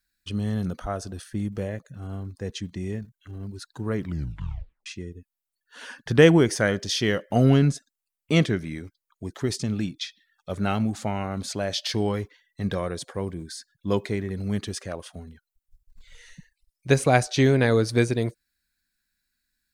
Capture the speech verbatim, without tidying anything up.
and the positive feedback um, that you did. Uh, was greatly appreciated. Today, we're excited to share Owen's interview with Kristen Leach of Namu Farm slash Choi and Daughters Produce, located in Winters, California. This last June, I was visiting